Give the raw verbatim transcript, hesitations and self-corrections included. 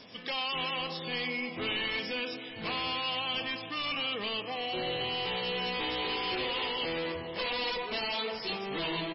God sing praises, God is ruler of all.